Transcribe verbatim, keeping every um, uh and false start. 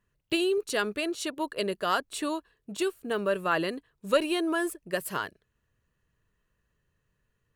Team champion شپُک انعقاد چھُ جُف number والٮ۪ن ؤرۍ یَن منٛز گژھان۔